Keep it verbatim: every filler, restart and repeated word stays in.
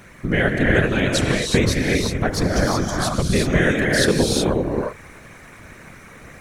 American Mennonites were facing the perplexing challenges of the American Civil War.